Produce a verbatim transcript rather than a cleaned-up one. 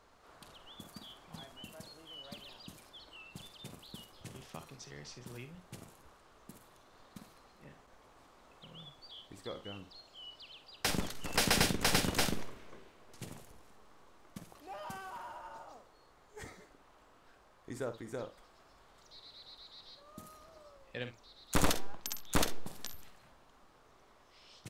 Alright, my friend's leaving right now. Are you fucking serious? He's leaving? Yeah. Oh. He's got a gun. No! He's up, he's up. Hit him.